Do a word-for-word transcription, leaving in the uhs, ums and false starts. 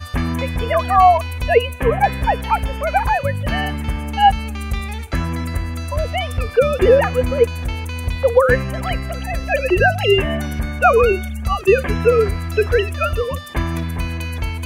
You know how I used to I talked to Brother Howard today? Um, oh, thank you, Cody. That was like the worst. And like sometimes I would do that. That was on the episode, The Crazy Puzzle.